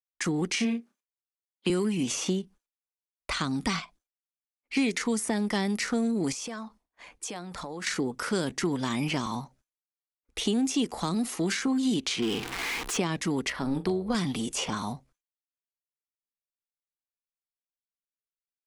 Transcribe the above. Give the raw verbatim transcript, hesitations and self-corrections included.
竹枝，刘禹锡，唐代。日出三竿春雾消，江头暑客住兰饶。停骑狂扶书一纸，家住成都万里桥。